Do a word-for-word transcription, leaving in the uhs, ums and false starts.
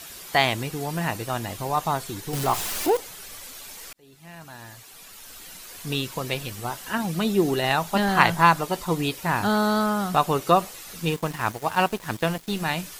แต่ไม่รู้ว่ามันหายไปตอนไหนเพราะว่าพอสี่ทุ่มล็อกปุ๊บตีห้ามามีคนไปเห็นว่าอ้าวไม่อยู่แล้วก็ถ่ายภาพแล้วก็ทวีตค่ะบางคนก็มีคนถามบอกว่าเราไปถามเจ้าหน้าที่ไหม